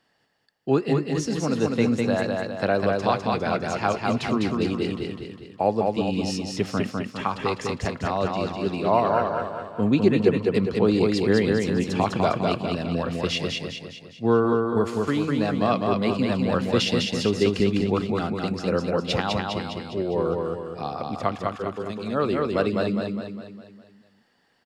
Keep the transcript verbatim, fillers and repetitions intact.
Well, and and this is one of the things that that I love talking about is how interrelated all of these different topics and technologies really are. When we get into employee experience and we talk about making them more efficient, we're we're freeing them up, we're making them more efficient so they can be working on things that are more challenging. Or uh, we talked about overthinking earlier, letting them